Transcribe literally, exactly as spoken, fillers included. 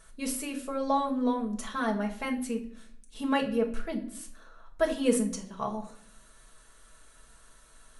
You see, for a long, long time I fancied he might be a prince, but he isn't at all.